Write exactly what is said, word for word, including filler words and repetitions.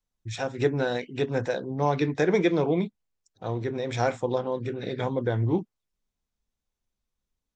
مش عارف، جبنه جبنه تق- نوع جبنه تقريبا، جبنه رومي او جبنه ايه، مش عارف والله نوع الجبنه ايه اللي هم بيعملوه.